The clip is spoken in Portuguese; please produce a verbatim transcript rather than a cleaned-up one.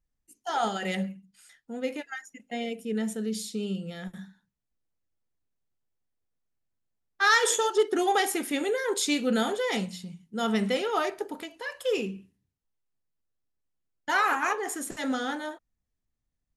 História. Vamos ver o que mais que tem aqui nessa listinha. Ai, Show de Truman, esse filme não é antigo, não, gente. Noventa e oito. Por que que tá aqui? Tá, nessa semana.